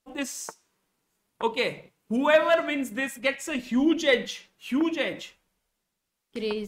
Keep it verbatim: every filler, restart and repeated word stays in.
this. Okay, whoever wins this gets a huge edge. Huge edge. Crazy.